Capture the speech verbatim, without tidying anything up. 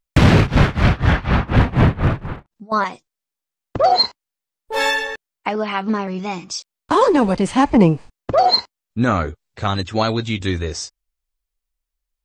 What? I will have my revenge. Oh no, what is happening? No, Carnage, why would you do this?